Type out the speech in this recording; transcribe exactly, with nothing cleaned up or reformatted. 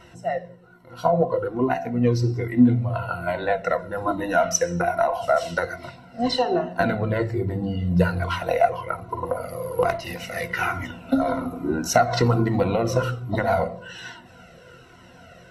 xaw ma ko de mu laajte ba ñëw sa kër indil ma lettre am ne man dañu am seen daara alxuraan Dagana. macha allah année bu nekk dañuy jàngal xale yi alxuraan pour wàccee fay kaamil. sàkku ci man dimbal lool sax garaaw.